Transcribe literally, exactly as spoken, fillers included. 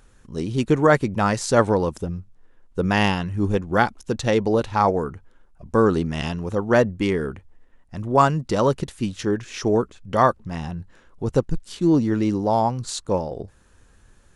He could recognize several of them. The man who had rapped the table at Howard, a burly man with a red beard, and one delicate-featured, short, dark man with a peculiarly long skull.